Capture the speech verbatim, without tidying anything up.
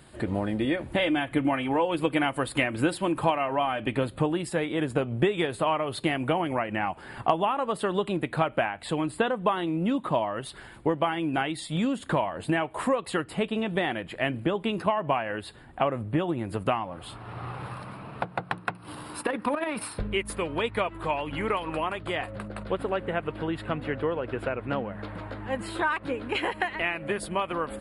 Good morning to you. Hey, Matt, good morning. We're always looking out for scams. This one caught our eye because police say it is the biggest auto scam going right now. A lot of us are looking to cut back, so instead of buying new cars, we're buying nice used cars. Now, crooks are taking advantage and bilking car buyers out of billions of dollars. State police! It's the wake-up call you don't want to get. What's it like to have the police come to your door like this out of nowhere? It's shocking. And this mother of